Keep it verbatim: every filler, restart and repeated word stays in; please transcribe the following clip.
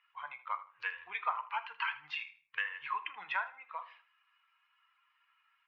하니까 네. 우리 그 아파트 단지 네. 이것도 문제 아닙니까?